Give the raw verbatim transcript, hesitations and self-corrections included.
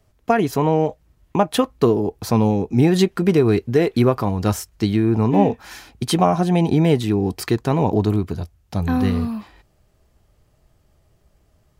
ぱりその、まあ、ちょっとそのミュージックビデオで違和感を出すっていうのの一番初めにイメージをつけたのはオドループだったんで、